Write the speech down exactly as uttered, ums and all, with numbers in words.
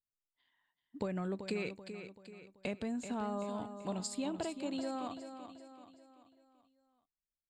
Bueno, lo que, que he pensado, bueno, siempre he querido